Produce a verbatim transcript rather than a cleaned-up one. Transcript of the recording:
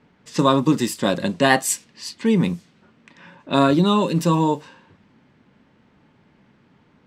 survivability strat, and that's streaming. Uh, you know, in Zoho,